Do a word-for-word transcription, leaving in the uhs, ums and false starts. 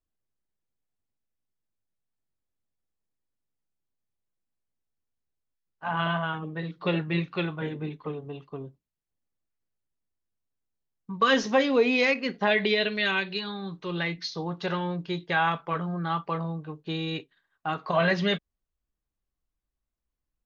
हाँ हाँ, बिल्कुल बिल्कुल भाई, बिल्कुल बिल्कुल। बस भाई वही है कि थर्ड ईयर में आ गया हूँ, तो लाइक सोच रहा हूँ कि क्या पढूं ना पढूं, क्योंकि कॉलेज में